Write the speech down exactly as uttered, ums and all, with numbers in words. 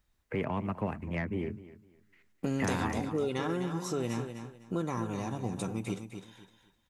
เพย์ออฟมาก่อนอย่างเงี้ยพี่อืมใช่แต่เขาก็เคยนะเขาเคยนะเมื่อนานไปแล้วถ้าผมจำไม่ผิด